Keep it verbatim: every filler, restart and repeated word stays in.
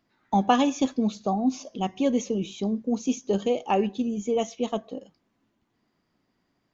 En pareille circonstance, la pire des solutions consisterait à utiliser l'aspirateur.